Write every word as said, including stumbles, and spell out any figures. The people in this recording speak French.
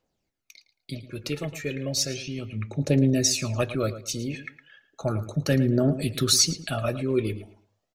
Il peut éventuellement s'agir d'une contamination radioactive quand le contaminant est aussi un radioélément.